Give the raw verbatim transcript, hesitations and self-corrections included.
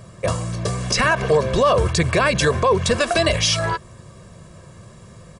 Tap or blow to guide your boat to the finish.